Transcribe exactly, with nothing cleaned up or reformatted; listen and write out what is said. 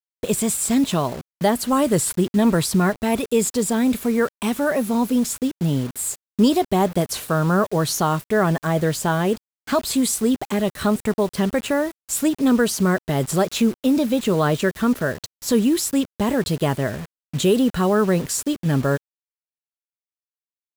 is essential. That's why the Sleep Number Smart Bed is designed for your ever-evolving sleep needs. Need a bed that's firmer or softer on either side? Helps you sleep at a comfortable temperature? Sleep Number Smart Beds let you individualize your comfort, so you sleep better together. J D Power ranks Sleep Number